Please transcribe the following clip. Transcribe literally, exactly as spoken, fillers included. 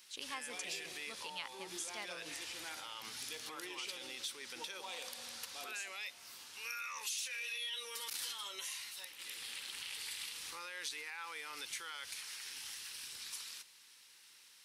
She hesitated, looking at him steadily. Um, Martin's gonna need sweeping too. But anyway, I'll show you the end when I'm done. Thank you. Well, there's the owie on the truck.